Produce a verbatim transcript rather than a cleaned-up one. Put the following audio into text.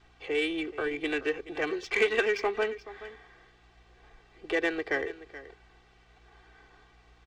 Okay, are you gonna de demonstrate it or something? Get in the cart.